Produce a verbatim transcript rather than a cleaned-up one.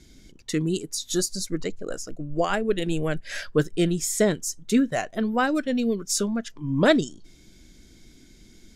To me, it's just as ridiculous. Like, why would anyone with any sense do that? And why would anyone with so much money